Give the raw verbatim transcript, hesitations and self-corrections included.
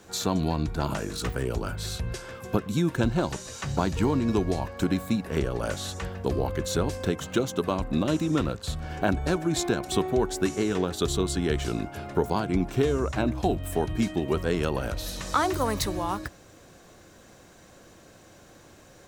someone dies of A L S. But you can help by joining the walk to defeat A L S. The walk itself takes just about ninety minutes, and every step supports the A L S Association, providing care and hope for people with A L S. I'm going to walk.